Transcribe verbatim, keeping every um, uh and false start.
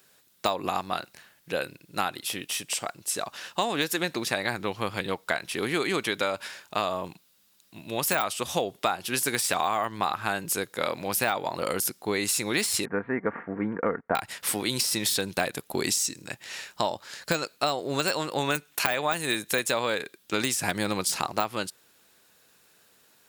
到拉曼人那里去去传教。然后我觉得这边读起来应该很多人会很有感觉，因为因为我觉得呃。摩赛亚书后半就是这个小阿尔玛和这个摩赛亚王的儿子归信，我觉得写的是一个福音二代、福音新生代的归信呢。哦，可能呃，我们在我们我们台湾其实，在教会的历史还没有那么长，大部分